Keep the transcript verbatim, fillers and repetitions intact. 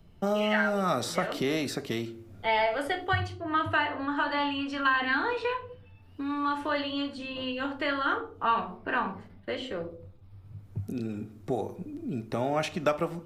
geral, Ah, entendeu? saquei, saquei. É, você põe tipo uma, fa- uma rodelinha de laranja, uma folhinha de hortelã, ó, pronto, fechou. Hum, Pô, então acho que dá pra